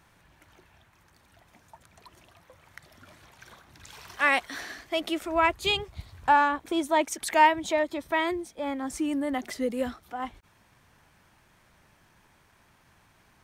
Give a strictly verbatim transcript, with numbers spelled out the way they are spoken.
Alright, thank you for watching. Uh, please like, subscribe, and share with your friends, and I'll see you in the next video. Bye.